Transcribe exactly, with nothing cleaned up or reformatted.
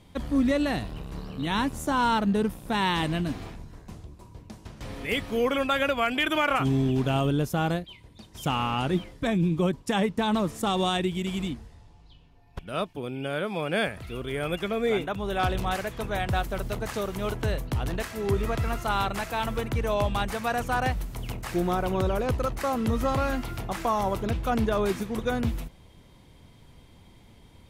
പുലിയല്ലേ, ഞാൻ സാറിന്റെ ഒരു ഫാനാണ്. നീ കൂടുതലുണ്ടാക്കാണ്ട് വണ്ടി എടുത്ത് മാറാ. കൂടാവല്ല സാറേ, സാറ് പെങ്കൊച്ചായിട്ടാണോ സവാരി ഗിരിഗിരി? പൊന്നാര മോനെ ചൊറിയാ നിക്കണ നീ. എന്റെ മുതലാളിമാരുടെ ഒക്കെ വേണ്ടാത്തടത്തൊക്കെ ചൊറിഞ്ഞു കൊടുത്ത് അതിന്റെ കൂലി പറ്റണ സാറിനെ കാണുമ്പോ എനിക്ക് രോമാഞ്ചം വരാ സാറേ. കുമാര മുതലാളി എത്ര തന്നു സാറേ ആ പാവത്തിന് കഞ്ചാവ് വെച്ച് കൊടുക്കാൻ?